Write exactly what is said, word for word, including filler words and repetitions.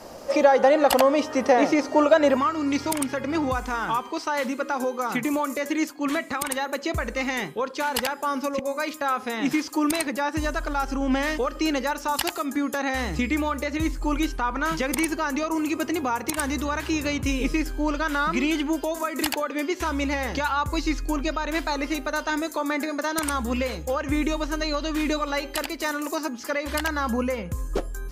की राजधानी लखनऊ में स्थित है। इस स्कूल का निर्माण उन्नीस सौ उनसठ में हुआ था। आपको शायद ही पता होगा, सिटी मोंटेसरी स्कूल में अट्ठावन हजार बच्चे पढ़ते हैं और चार हजार पाँच सौ लोगों का स्टाफ है। इस स्कूल में एक हजार से ज्यादा क्लासरूम है और तीन हजार सात सौ कंप्यूटर है। सिटी मोंटेसरी स्कूल की स्थापना जगदीश गांधी और उनकी पत्नी भारती गांधी द्वारा की गई थी। इस स्कूल का नाम Guinness book of world record में भी शामिल है। क्या आपको इस स्कूल के बारे में पहले से ही पता था? हमें कमेंट में बताना ना भूले और वीडियो पसंद आई हो तो वीडियो को लाइक करके चैनल को सब्सक्राइब करना ना भूले।